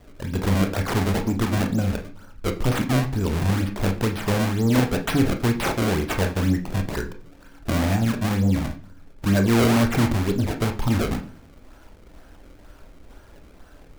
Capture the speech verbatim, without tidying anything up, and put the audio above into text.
and the guard accidentally did not know it, but President Bill and his detectives ran a rumor that two separate stories had been recaptured, a man and a woman, and everyone watching to witness their punishment.